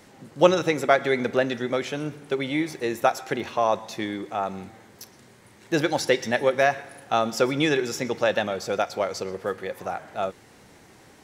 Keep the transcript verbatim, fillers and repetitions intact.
One of the things about doing the blended root motion that we use is that's pretty hard to, um, there's a bit more state to network there. Um, so we knew that it was a single player demo, so that's why it was sort of appropriate for that. Uh,